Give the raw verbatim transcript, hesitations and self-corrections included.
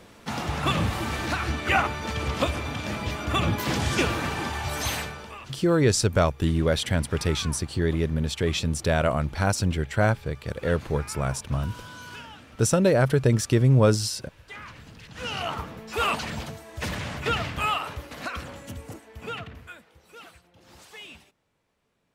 Curious about the U S Transportation Security Administration's data on passenger traffic at airports last month, the Sunday after Thanksgiving was